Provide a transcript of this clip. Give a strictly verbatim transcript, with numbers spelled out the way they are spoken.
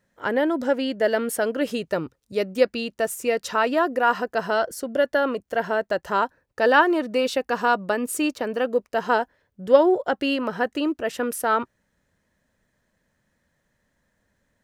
अननुभवी दलं संगृहीतम्, यद्यपि तस्य छायाग्राहकः सुब्रत मित्रः तथा कलानिर्देशकः बन्सी चन्द्रगुप्तः द्वौ अपि महतीं प्रशंसाम्